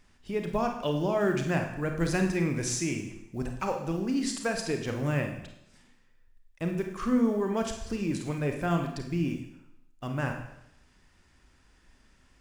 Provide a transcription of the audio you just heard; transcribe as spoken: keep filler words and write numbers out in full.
He had bought a large map representing the sea, without the least vestige of land. And the crew were much pleased when they found it to be a map.